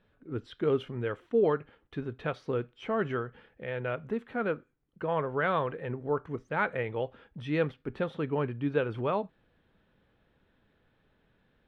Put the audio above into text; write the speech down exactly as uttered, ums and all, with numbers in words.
It goes from their Ford to the Tesla Charger, and uh, they've kind of gone around and worked with that angle. G M's potentially going to do that as well.